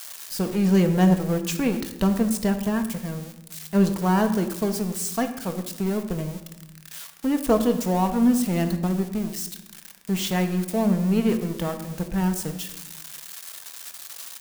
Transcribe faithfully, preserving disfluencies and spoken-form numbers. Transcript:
So easily a method of retreat, Duncan stepped after him, and was gladly closing with slight cover to the opening, when he felt a draw from his hand by the beast, whose shaggy form immediately darkened the passage.